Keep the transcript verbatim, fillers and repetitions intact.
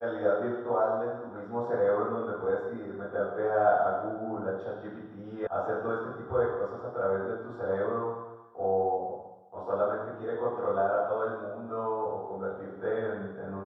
realidad virtual en tu mismo cerebro en donde puedes ir, meterte a, a Google, a ChatGPT, hacer todo este tipo de cosas a través de tu cerebro o, o solamente quiere controlar a todo el mundo o convertirte en, en